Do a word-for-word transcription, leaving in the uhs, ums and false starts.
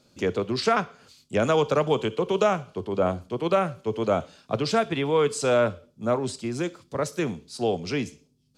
Это душа, и она вот работает то туда, то туда, то туда, то туда. А душа переводится на русский язык простым словом «жизнь».